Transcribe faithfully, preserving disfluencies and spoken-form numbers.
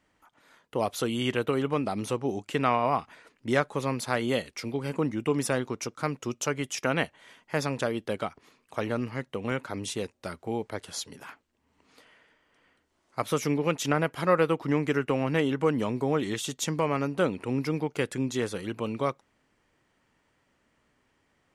또 앞서 이 일에도 일본 남서부 오키나와와 미야코섬 사이에 중국 해군 유도미사일 구축함 두 척이 출현해 해상자위대가 관련 활동을 감시했다고 밝혔습니다. 앞서 중국은 지난해 팔월에도 군용기를 동원해 일본 영공을 일시 침범하는 등 동중국해 등지에서 일본과